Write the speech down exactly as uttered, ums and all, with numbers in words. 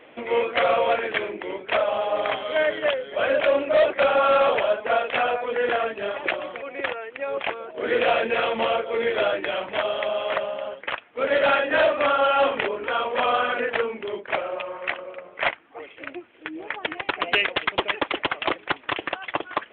Zunguka walizunguka, walizunguka wataka kulila nyama, kulila nyama, kulila nyama, kulila nyama, mbona walizunguka.